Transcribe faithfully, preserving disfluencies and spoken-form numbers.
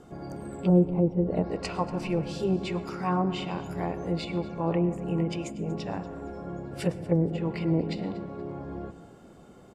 Located at the top of your head, your crown chakra is your body's energy center for spiritual connection.